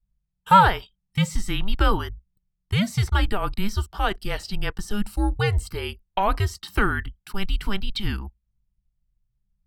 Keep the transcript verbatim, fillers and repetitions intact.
Hi, this is Amy Bowen. This is my Dog Days of Podcasting episode for Wednesday, August third, twenty twenty-two.